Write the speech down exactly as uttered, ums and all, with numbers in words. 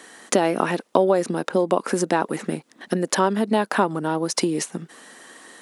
Day I had always my pill boxes about with me, and the time had now come when I was to use them.